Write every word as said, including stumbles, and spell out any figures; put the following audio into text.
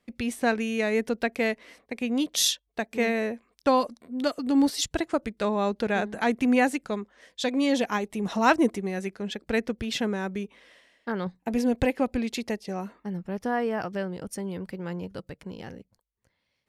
písali a je to také, také nič, také... Mm. To, no, no musíš prekvapiť toho autora mm. aj tým jazykom. Však nie, že aj tým, hlavne tým jazykom, však preto píšeme, aby, aby sme prekvapili čitateľa. Áno, preto aj ja veľmi oceňujem, keď má niekto pekný jazyk.